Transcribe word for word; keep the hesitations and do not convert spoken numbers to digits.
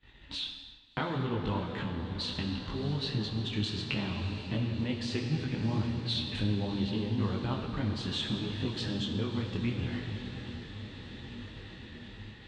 Our little dog comes and pulls his mistress's gown and makes significant whines if anyone is in or about the premises who he thinks has no right to be there.